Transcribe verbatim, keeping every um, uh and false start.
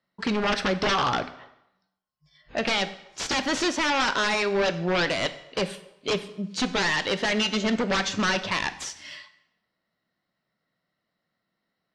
Can you watch my dog? Okay, Steph, this is how I would word it if, if to Brad, if I needed him to watch my cats.